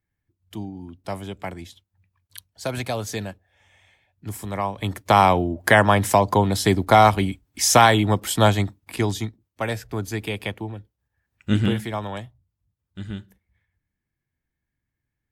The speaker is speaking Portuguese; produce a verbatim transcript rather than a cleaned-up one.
tu estavas a par disto. Sabes aquela cena no funeral em que está o Carmine Falcone a sair do carro e, e sai uma personagem que eles parece que estão a dizer que é a Catwoman, uhum. e depois afinal não é? Uhum.